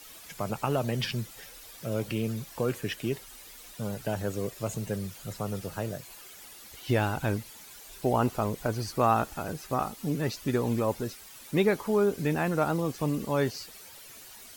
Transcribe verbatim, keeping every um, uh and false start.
Spanne aller Menschen äh, gehen, Goldfisch geht. Äh, daher so, was sind denn, was waren denn so Highlights? Ja, also, wo anfangen? Also es war, es war echt wieder unglaublich. Mega cool, den einen oder anderen von euch